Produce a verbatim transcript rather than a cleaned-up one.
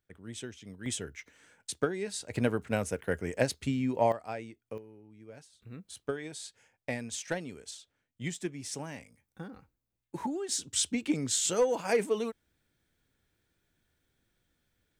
like researching research. Spurious, I can never pronounce that correctly. S P U R I O U S. Mm-hmm. Spurious and strenuous used to be slang. Oh. Who is speaking so highfalutin?